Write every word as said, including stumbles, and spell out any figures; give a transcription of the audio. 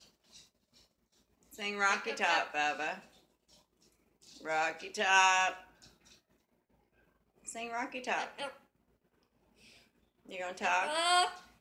Sing Rocky Top, Bubba. Rocky Top. Sing Rocky Top. You gonna talk?